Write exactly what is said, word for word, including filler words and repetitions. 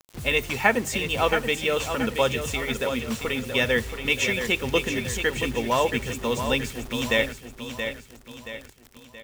And if you haven't seen the other videos from the budget series that we've been putting together, make sure you take a look in the description below because those links will be there.